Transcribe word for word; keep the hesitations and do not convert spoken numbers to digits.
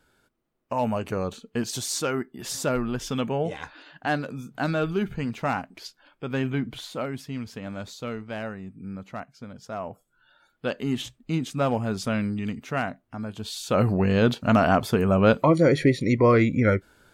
Oh my god, it's just so so listenable. Yeah. And and they're looping tracks, but they loop so seamlessly and they're so varied in the tracks in itself that each each level has its own unique track and they're just so weird and I absolutely love it. I've noticed recently by, you know,